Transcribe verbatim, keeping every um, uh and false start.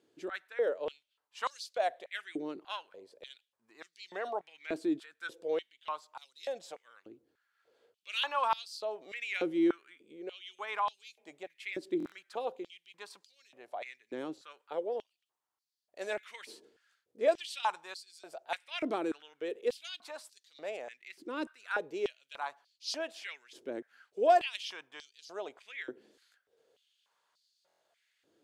right there on show respect to everyone always. And it would be a memorable message at this point because I would end so early. But I know how so many of you, you know, you wait all week to get a chance to hear me talk, and you'd be disappointed if I ended now, so I won't. And then, of course, the other side of this is, is I thought about it a little bit. It's not just the command. It's not the idea that I should show respect. What I should do is really clear.